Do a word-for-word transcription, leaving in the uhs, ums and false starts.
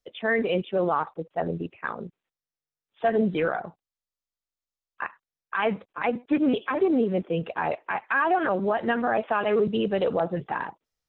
turned into a loss of seventy pounds. Seven zero. I, I, I didn't, I didn't even think, I, I, I don't know what number I thought I would be, but it wasn't that.